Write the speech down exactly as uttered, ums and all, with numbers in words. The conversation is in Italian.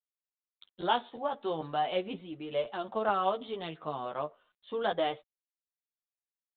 La sua tomba è visibile ancora oggi nel coro, sulla destra.